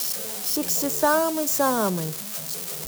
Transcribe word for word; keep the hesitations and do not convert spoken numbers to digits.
фикси самый самый